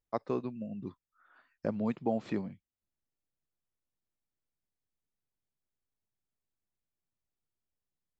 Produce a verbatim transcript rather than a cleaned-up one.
a todo mundo. É muito bom o filme.